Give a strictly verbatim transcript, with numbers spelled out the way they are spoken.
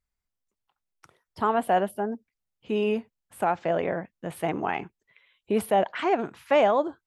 Thomas Edison, he saw failure the same way. He said, I haven't failed.